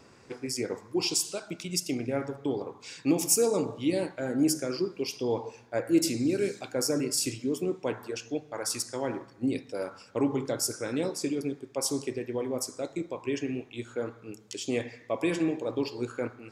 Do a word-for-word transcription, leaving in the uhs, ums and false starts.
резервов больше ста пятидесяти миллиардов долларов. Но в целом я не скажу то, что эти меры оказали серьезную поддержку российской валюты. Нет, рубль как сохранял серьезные предпосылки для девальвации, так и по-прежнему их, точнее, по-прежнему продолжил их